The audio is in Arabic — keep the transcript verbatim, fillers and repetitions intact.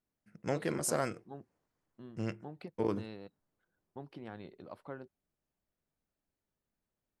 ممكن بص انت مثلا. مم... مم. مم، ممكن قول. ممكن يعني الافكار